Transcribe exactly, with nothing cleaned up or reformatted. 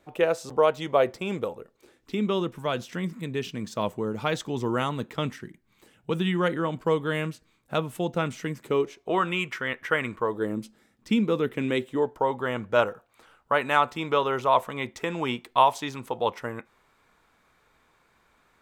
podcast is brought to you by TeamBuildr. TeamBuildr provides strength and conditioning software at high schools around the country. Whether you write your own programs, have a full-time strength coach, or need tra- training programs, TeamBuildr can make your program better. Right now, TeamBuildr is offering a ten-week off-season football training.